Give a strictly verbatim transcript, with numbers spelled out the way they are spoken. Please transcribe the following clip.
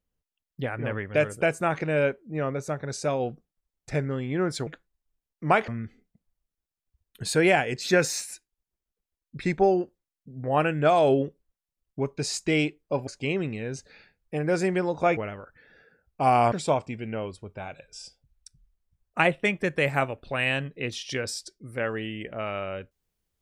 Yeah, I've you never know, even that's heard of that's that. Not gonna you know that's not gonna sell ten million units or Mike. Um, so yeah, it's just people want to know what the state of gaming is, and it doesn't even look like whatever. Uh, Microsoft even knows what that is. I think that they have a plan. It's just very uh,